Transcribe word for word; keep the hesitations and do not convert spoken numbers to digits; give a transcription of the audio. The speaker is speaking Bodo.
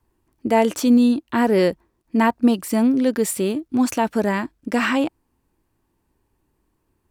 दालचिनी आरो नाटमेगजों लोगोसे मस्लाफोरा गाहाय